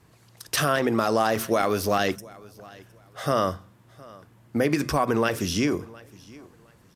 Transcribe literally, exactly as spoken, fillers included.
time in my life where I was like, huh, maybe the problem in life is you.